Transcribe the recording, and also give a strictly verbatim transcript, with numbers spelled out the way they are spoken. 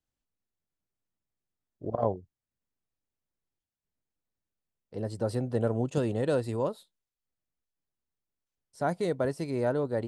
Wow. En la situación de tener mucho dinero, decís vos. ¿Sabes qué? Me parece que algo que haría